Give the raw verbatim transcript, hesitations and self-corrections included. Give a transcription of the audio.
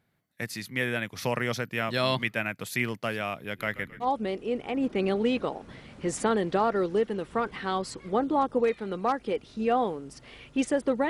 Et siis mietitään niinku sorjoset ja Joo. mitä näitä on, silta ja, ja kaiken. Involvement in anything illegal. His son and daughter live in the front house one block away from the market he owns. He says the rent